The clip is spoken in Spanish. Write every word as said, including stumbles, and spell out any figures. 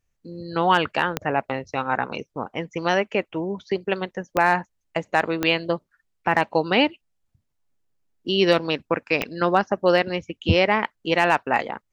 no alcanza la pensión ahora mismo. Encima de que tú simplemente vas a estar viviendo para comer y dormir, porque no vas a poder ni siquiera ir a la playa.